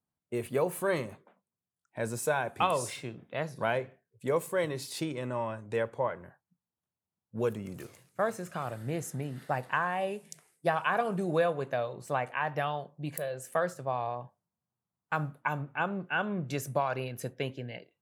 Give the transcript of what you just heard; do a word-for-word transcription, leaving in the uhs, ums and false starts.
if your friend has a side piece. Oh, shoot. That's right. If your friend is cheating on their partner, what do you do? First, it's called a miss me. Like, I, y'all, I don't do well with those. Like, I don't, because first of all, I'm, I'm, I'm, I'm just bought into thinking that